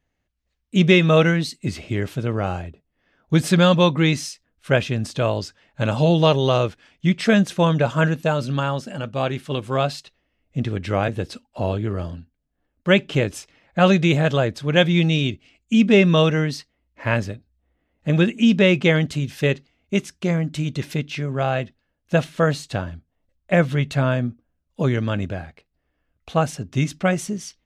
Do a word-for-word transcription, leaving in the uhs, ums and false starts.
eBay Motors is here for the ride. With some elbow grease, fresh installs, and a whole lot of love, you transformed one hundred thousand miles and a body full of rust into a drive that's all your own. Brake kits, L E D headlights, whatever you need, eBay Motors has it. And with eBay Guaranteed Fit, it's guaranteed to fit your ride the first time, every time, or your money back. Plus, at these prices,